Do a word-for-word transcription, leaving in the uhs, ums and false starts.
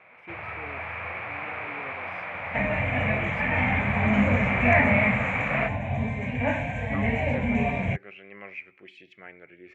Tego, że nie możesz wypuścić minor release